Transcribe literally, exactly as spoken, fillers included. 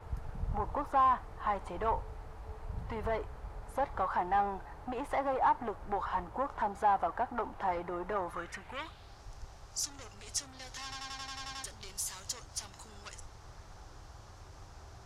một quốc gia, hai chế độ. Tuy vậy, rất có khả năng Mỹ sẽ gây áp lực buộc Hàn Quốc tham gia vào các động thái đối đầu với Trung Quốc. Xung đột Mỹ-Trung leo thang dẫn đến xáo trộn trong khung ngoại